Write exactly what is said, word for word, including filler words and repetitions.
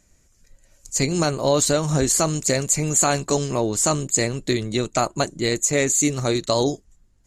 請問我想去深井青山公路深井段要搭乜嘢車先去到